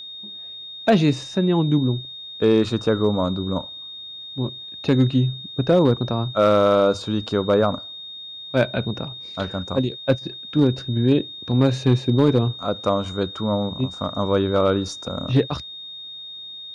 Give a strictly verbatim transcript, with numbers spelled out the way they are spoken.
Ah, j'ai Sané en doublon. Et j'ai Thiago, moi, en doublon. Bon, Thiago qui? Botta ou Alcantara? Euh, celui qui est au Bayern. Ouais, Alcantara. Alcantara. Allez, att- tout attribué. Pour moi, c'est, c'est bon et toi? Attends, je vais tout en- enfin envoyer vers la liste. J'ai Ar-